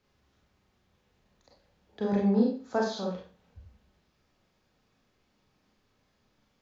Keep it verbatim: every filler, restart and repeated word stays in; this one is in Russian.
до ре ми фа соль